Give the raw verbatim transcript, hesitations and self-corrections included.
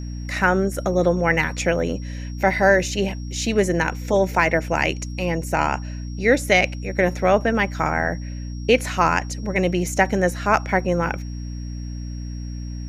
comes a little more naturally. For her, she she was in that full fight or flight and saw, you're sick, you're going to throw up in my car, it's hot, we're going to be stuck in this hot parking lot